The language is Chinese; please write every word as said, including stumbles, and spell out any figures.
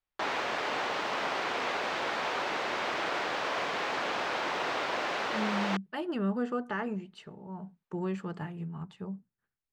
嗯，哎，你们会说打羽球哦，不会说打羽毛球。